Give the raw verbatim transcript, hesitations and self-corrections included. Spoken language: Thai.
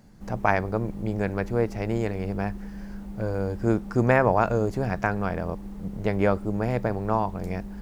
ถ้าไปมันก็มีเงินมาช่วยใช้หนี้อะไรอย่างงี้ใช่ไหมเออคือคือแม่บอกว่าเออช่วยหาตังค์หน่อยแต่แบบอย่างเดียวคือไม่ให้ไปเมืองนอกอะไรเงี้ย